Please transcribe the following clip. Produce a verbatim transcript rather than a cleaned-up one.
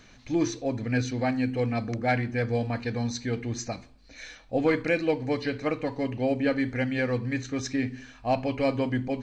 плюс од внесувањето на бугарите во македонскиот устав. Овој предлог во четвртокот го објави премиерот Мицкоски, а потоа доби под